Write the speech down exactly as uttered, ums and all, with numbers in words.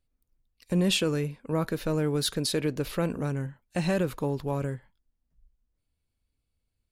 Initially, Rockefeller was considered the front-runner, ahead of Goldwater.